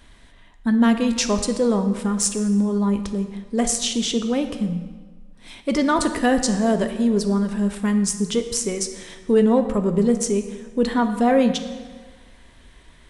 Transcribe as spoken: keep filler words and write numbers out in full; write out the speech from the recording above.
And Maggie trotted along faster and more lightly, lest she should wake him. It did not occur to her that he was one of her friends the gypsies, who in all probability would have very